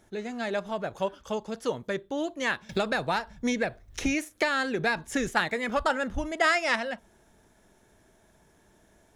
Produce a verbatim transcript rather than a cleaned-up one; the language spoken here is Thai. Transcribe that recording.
แล้วยังไงแล้วพอแบบเขาเขาเขาสวมไปปุ๊บเนี่ยแล้วแบบว่ามีแบบคิสกันหรือแบบสื่อสารกันยังเพราะตอนนั้นมันพูดไม่ได้ไง